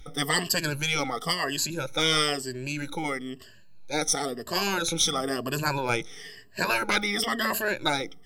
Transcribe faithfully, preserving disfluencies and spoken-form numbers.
If I'm taking a video of my car, you see her thighs and me recording that side of the car or some shit like that. But it's not like, hello everybody, it's my girlfriend. Like,